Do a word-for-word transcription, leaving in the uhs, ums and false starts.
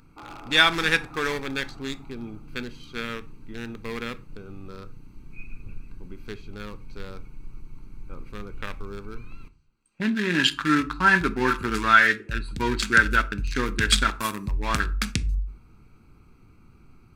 Yeah, I'm going to head to Cordova next week and finish uh, gearing the boat up, and uh, we'll be fishing out, uh, out in front of the Copper River. Henry and his crew climbed aboard for the ride as the boats revved up and showed their stuff out on the water.